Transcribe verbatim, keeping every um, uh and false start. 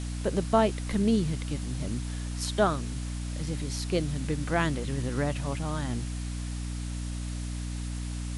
but the bite Camille had given him stung as if his skin had been branded with a red-hot iron.